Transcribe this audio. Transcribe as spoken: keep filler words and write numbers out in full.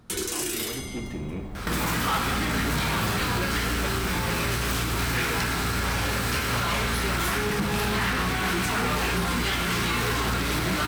ไม่ได้คิดถึง